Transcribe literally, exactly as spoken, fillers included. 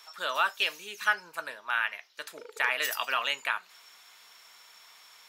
เผื่อว่าเกมที่ท่านเสนอมาเนี่ยจะถูกใจแล้วเดี๋ยวเอาไปลองเล่นกัน